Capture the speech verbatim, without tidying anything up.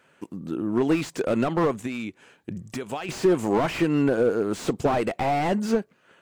released a number of the divisive Russian-supplied uh, ads